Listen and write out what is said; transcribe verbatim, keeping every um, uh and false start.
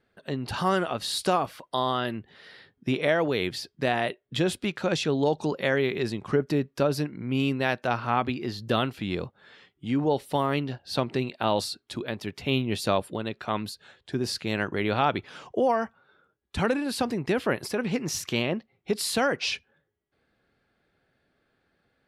a ton of stuff on the airwaves that just because your local area is encrypted doesn't mean that the hobby is done for you. You will find something else to entertain yourself when it comes to the scanner radio hobby. Or turn it into something different. Instead of hitting scan, hit search.